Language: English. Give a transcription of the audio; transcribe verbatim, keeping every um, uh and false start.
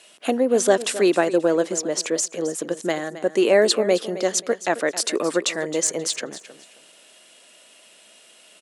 Henry was left free by the will of his mistress, Elizabeth Mann, but the heirs were making desperate efforts to overturn this instrument.